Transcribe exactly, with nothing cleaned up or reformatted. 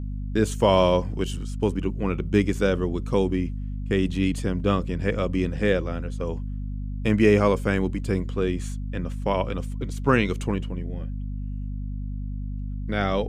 this fall, which was supposed to be one of the biggest ever with Kobe, K G, Tim Duncan uh, being the headliner. So N B A Hall of Fame will be taking place in the fall, in the, in the spring of twenty twenty-one. Now,